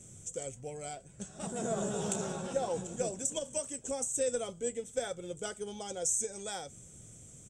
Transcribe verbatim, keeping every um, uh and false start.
Stash Borat. Yo, yo, this motherfucking car say that I'm big and fat, but in the back of my mind I sit and laugh.